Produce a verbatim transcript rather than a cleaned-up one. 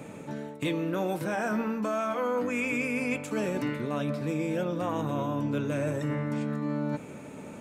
In November we tripped lightly along the ledge.